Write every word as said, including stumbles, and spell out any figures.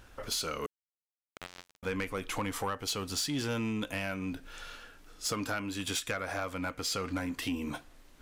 episode. They make like twenty-four episodes a season, and sometimes you just gotta have an episode nineteen.